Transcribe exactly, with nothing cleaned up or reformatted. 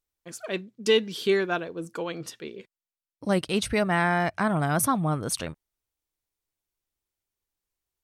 I did hear that it was going to be. Like H B O Max, I don't know. It's on one of the streams.